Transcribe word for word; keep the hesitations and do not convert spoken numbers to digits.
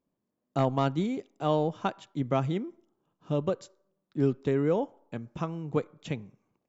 Almahdi Al Haj Ibrahim Herbert Eleuterio and Pang Guek Cheng